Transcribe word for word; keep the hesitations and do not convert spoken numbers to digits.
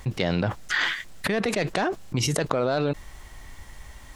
Entiendo. Fíjate que acá me hiciste acordar